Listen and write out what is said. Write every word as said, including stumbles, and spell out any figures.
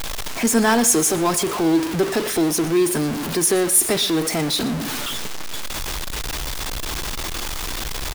His analysis of what he called the pitfalls of reason deserves special attention.